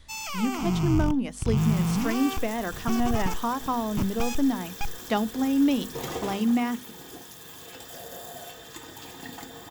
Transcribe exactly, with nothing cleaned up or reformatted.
You catch pneumonia sleeping in a strange bed or coming out of that hot hall in the middle of the night. Don't blame me. Blame Matthew.